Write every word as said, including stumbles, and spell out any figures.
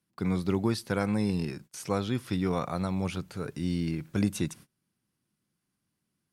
но с другой стороны, сложив ее, она может и полететь.